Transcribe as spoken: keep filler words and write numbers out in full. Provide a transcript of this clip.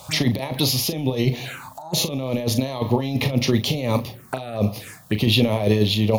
Country Baptist Assembly, also known as now Green Country Camp, um, because you know how it is, you don't